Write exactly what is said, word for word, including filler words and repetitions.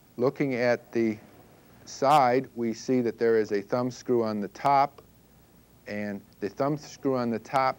Looking at the side, we see that there is a thumb screw on the top, and the thumb screw on the top